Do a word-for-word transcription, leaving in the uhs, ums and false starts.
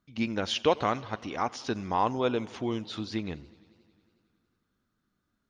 Gegen das Stottern hat die Ärztin Manuel empfohlen zu singen.